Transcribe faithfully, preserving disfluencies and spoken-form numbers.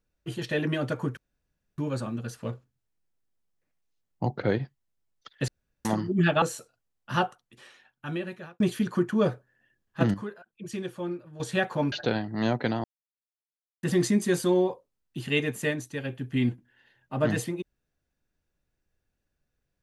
Ich stelle mir unter Kultur was anderes vor. Okay. Es um heraus hat Amerika hat nicht viel Kultur, hat hm. Kul im Sinne von, wo es herkommt. Ja, genau. Deswegen sind sie ja so, ich rede jetzt sehr in Stereotypien, aber hm. deswegen